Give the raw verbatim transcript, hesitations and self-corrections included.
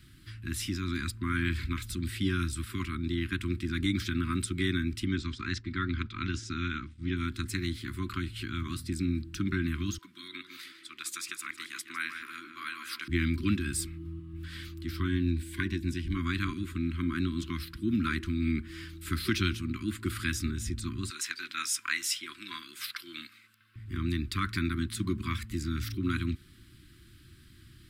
Es hieß also erstmal nachts um vier sofort an die Rettung dieser Gegenstände ranzugehen. Ein Team ist aufs Eis gegangen, hat alles äh, wieder tatsächlich erfolgreich äh, aus diesen Tümpeln herausgeborgen, sodass das jetzt eigentlich erstmal äh, überall auf stabilem Grund ist. Die Schollen falteten sich immer weiter auf und haben eine unserer Stromleitungen verschüttet und aufgefressen. Es sieht so aus, als hätte das Eis hier Hunger auf Strom. Wir haben den Tag dann damit zugebracht, diese Stromleitung